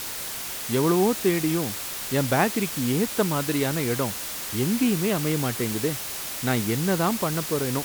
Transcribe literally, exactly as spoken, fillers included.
எவ்வளவோ தேடியும் என் பேக்கரிக்கு ஏத்த மாதிரியான இடம் எங்கேயுமே அமைய மாட்டேங்குதே. நான் என்னதான் பண்ண போறேனோ?